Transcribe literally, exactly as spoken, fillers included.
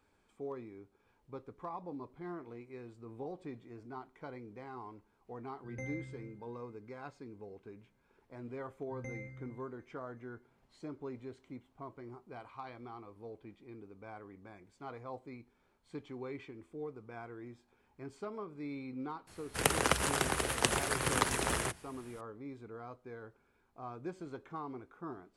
for you. But the problem apparently is the voltage is not cutting down or not reducing below the gassing voltage, and therefore the converter charger simply just keeps pumping that high amount of voltage into the battery bank. It's not a healthy situation for the batteries, and some of the not so sophisticated, some of the R Vs that are out there, uh, this is a common occurrence.